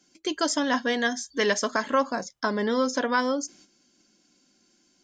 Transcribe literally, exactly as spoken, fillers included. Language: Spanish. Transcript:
Característicos son las venas de las hojas rojas, a menudo observados